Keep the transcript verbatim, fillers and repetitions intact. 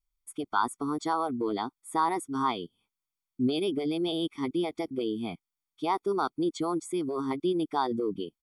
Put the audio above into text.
उसके पास पहुंचा और बोला, सारस भाई, मेरे गले में एक हड्डी अटक गई है, क्या तुम अपनी चोंच से वो हड्डी निकाल दोगे?